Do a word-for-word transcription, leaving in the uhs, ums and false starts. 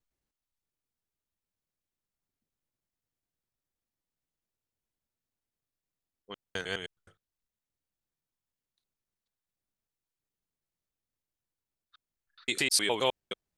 Muy bien, bien, bien. Sí, sí, obvio, obvio.